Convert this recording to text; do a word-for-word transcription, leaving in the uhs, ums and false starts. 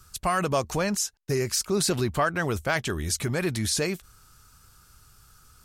Part about Quince, they exclusively partner with factories committed to safe,